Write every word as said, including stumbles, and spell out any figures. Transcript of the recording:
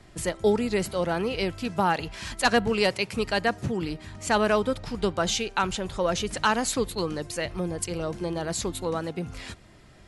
ორი რესტორანი, ერთი ბარი. წაღებულია ტექნიკა და ფული. სავარაუდოდ ქურდობაში ამ შემთხვევაშიც არასრულწლოვნებზე მონაწილეობდნენ არასრულწლოვანები.